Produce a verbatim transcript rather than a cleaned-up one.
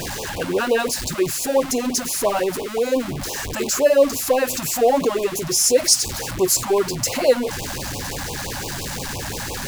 and ran out to a fourteen to five win. They trailed five to four going into the sixth, but scored ten